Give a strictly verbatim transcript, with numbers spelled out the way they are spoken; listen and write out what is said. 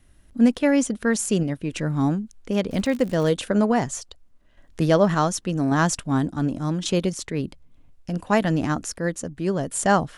When the Careys had first seen their future home, they had entered the village from the west, the yellow house being the last one on the elm-shaded street, and quite on the outskirts of Beulah itself.